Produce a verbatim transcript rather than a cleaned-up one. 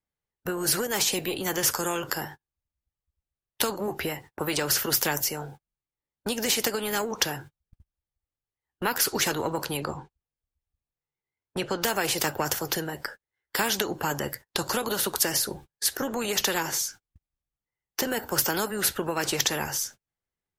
Był zły na siebie i na deskorolkę. To głupie, powiedział z frustracją. Nigdy się tego nie nauczę. Max usiadł obok niego. Nie poddawaj się tak łatwo, Tymek. Każdy upadek to krok do sukcesu. Spróbuj jeszcze raz. Tymek postanowił spróbować jeszcze raz.